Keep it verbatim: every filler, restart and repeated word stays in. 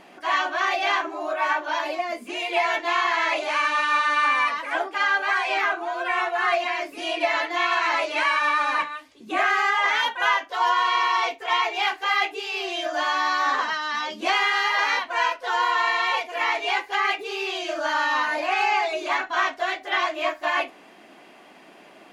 Шелковая, муровая, зеленая, шелковая, муровая, зеленая. Я по той траве ходила, я по той траве ходила, эй, я по той траве ходила.